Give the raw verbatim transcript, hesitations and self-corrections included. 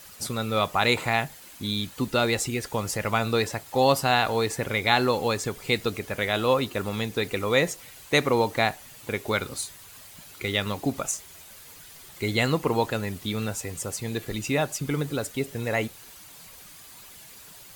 una nueva pareja y tú todavía sigues conservando esa cosa o ese regalo o ese objeto que te regaló y que al momento de que lo ves te provoca recuerdos que ya no ocupas, que ya no provocan en ti una sensación de felicidad, simplemente las quieres tener ahí.